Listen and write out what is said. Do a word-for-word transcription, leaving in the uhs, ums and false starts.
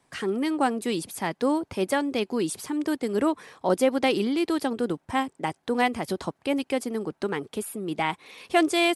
강릉, 광주 이십사 도, 대전, 대구 이십삼 도 등으로 어제보다 일, 이 도 정도 높아 낮 동안 다소 덥게 느껴지는 곳도 많겠습니다. 현재